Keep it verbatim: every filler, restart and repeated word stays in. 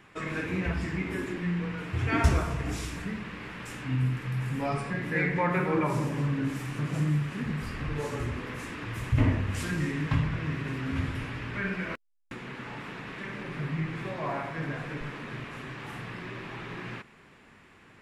एक बॉटल बोला